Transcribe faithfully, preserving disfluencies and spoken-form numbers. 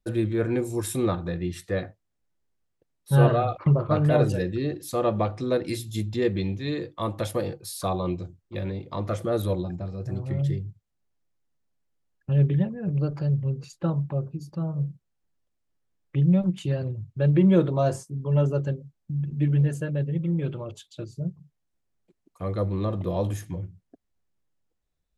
birbirini vursunlar dedi işte. Sonra He, bakalım ne bakarız olacak. dedi. Sonra baktılar iş ciddiye bindi. Antlaşma sağlandı. Yani antlaşmaya zorladılar zaten iki Ha, ülkeyi. hani bilemiyorum zaten Hindistan, Pakistan bilmiyorum ki yani. Ben bilmiyordum aslında bunlar zaten birbirini sevmediğini bilmiyordum açıkçası. Kanka bunlar doğal düşman.